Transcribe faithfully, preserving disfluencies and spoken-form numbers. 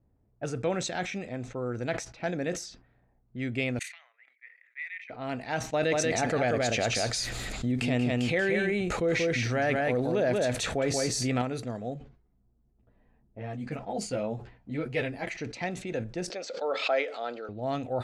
As a bonus action, and for the next ten minutes, you gain the following. On athletics, athletics and acrobatics, and acrobatics checks, checks, you can, you can carry, carry push, push drag, drag, or lift, lift twice, twice the amount as normal. And you can also you get an extra ten feet of distance or height on your long or